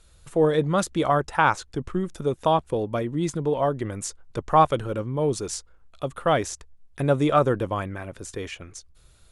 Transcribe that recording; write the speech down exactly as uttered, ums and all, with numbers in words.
For it must be our task to prove to the thoughtful by reasonable arguments the prophethood of Moses, of Christ, and of the other divine manifestations.